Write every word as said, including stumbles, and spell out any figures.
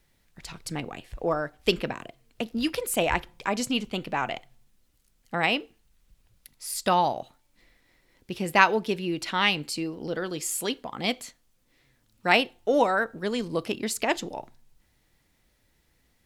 or talk to my wife, or think about it. You can say, I, I just need to think about it. All right? Stall, because that will give you time to literally sleep on it, right? Or really look at your schedule.